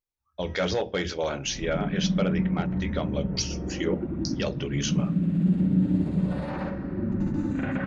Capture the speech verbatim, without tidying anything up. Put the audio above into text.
El cas del País Valencià és paradigmàtic amb la construcció i el turisme.